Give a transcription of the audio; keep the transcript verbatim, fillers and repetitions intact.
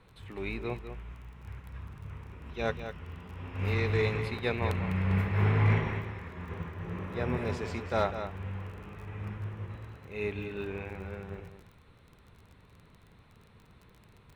fluido, ya eh, de en sí ya no ya no necesita el